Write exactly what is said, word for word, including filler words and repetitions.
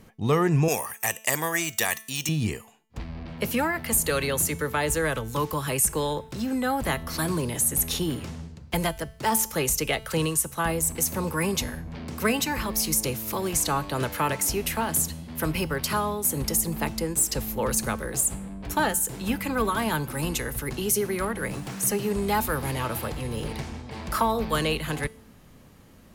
Learn more at emory dot e d u. If you're a custodial supervisor at a local high school, you know that cleanliness is key and that the best place to get cleaning supplies is from Grainger. Grainger helps you stay fully stocked on the products you trust, from paper towels and disinfectants to floor scrubbers. Plus, you can rely on Grainger for easy reordering, so you never run out of what you need. Call one eight hundred